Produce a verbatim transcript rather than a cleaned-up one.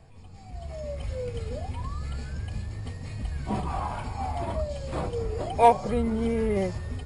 Охренеть!